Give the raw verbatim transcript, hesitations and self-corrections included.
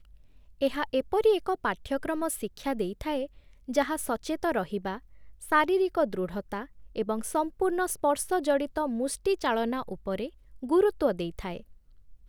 ଏହା ଏପରି ଏକ ପାଠ୍ୟକ୍ରମ ଶିକ୍ଷା ଦେଇଥାଏ, ଯାହା ସଚେତ ରହିବା, ଶାରୀରିକ ଦୃଢ଼ତା ଏବଂ ସମ୍ପୂର୍ଣ୍ଣ ସ୍ପର୍ଶଜଡ଼ିତ ମୁଷ୍ଟିଚାଳନା ଉପରେ ଗୁରୁତ୍ୱ ଦେଇଥାଏ ।